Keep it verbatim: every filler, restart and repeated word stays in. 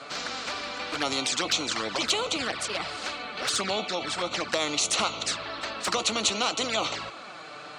But now the introduction's robot. Did Joe do that to you? Some old bloke was working up there and he's tapped. Forgot to mention that, didn't you?